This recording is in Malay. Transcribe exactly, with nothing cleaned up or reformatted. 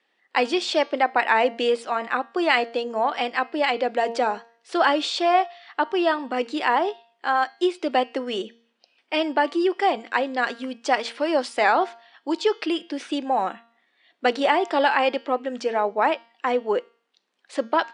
I just share pendapat I based on apa yang I tengok and apa yang I dah belajar. So, I share apa yang bagi I uh, is the better way. And bagi you kan, I nak you judge for yourself. Would you click to see more? Bagi I, kalau I ada problem jerawat, I would. Sebab